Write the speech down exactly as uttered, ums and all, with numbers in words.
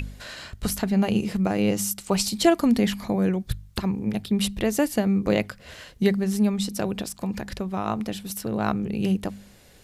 postawiona i chyba jest właścicielką tej szkoły lub tam jakimś prezesem, bo jak jakby z nią się cały czas kontaktowałam, też wysyłałam jej to